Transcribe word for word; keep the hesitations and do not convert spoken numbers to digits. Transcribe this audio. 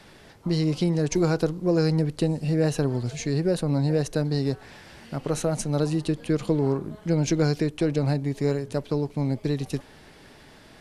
Беги кинилер чуга хатар балыгыня биттен хебесер болор. Şu hebes ondan hebesten begi пространственно развитие төр кылуу, жон чуга хатар төр жон хайдытыр тапталыкны приоритет.